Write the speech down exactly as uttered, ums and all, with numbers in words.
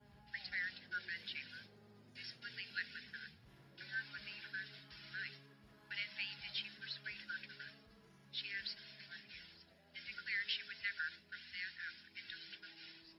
Please wear to the bedchamber. This woodly wet with her. Nor would be first right. But in vain did she persuade her to run. She absolutely refused, and declared she would never, from there out, indulge with wolves.